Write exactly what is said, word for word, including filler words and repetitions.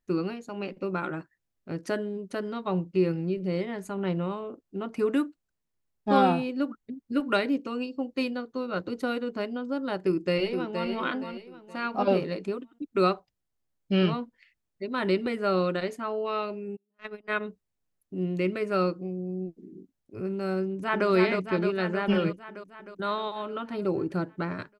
tướng ấy, xong mẹ tôi bảo là ờ, chân chân nó vòng kiềng như thế là sau này nó nó thiếu đức. À, Tôi lúc lúc đấy thì tôi nghĩ không tin đâu, tôi bảo tôi chơi tôi thấy nó rất là tử tế và ngoan ngoãn, sao có thể ừ, lại thiếu đức được, đúng ừ, không? Thế mà đến bây giờ đấy, sau um, hai mươi năm, ừm, đến bây giờ ừm, ừ, ra đời ấy, kiểu như là ra đời nó nó thay đổi thật bà ạ.